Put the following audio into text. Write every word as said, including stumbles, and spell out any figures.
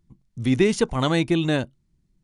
വിദേശ പണമയയ്ക്കലിന്